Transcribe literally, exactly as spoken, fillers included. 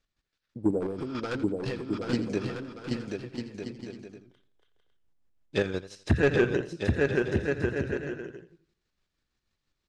Bilemedim, Ben hep bilemedim, bildim, bilemedim. bildim, bildim, bildim. Evet, evet, evet.